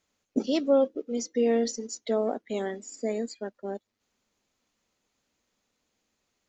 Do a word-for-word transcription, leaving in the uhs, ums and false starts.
He broke Britney Spears' in-store appearance sales record.